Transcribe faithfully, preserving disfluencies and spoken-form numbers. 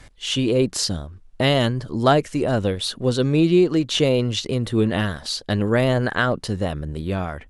She ate some, and, like the others, was immediately changed into an ass and ran out to them in the yard.